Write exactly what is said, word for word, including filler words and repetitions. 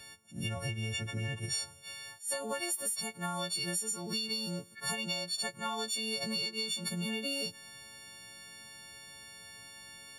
New ideas and communities. So what is this technology? This is a leading, cutting-edge technology in the aviation community.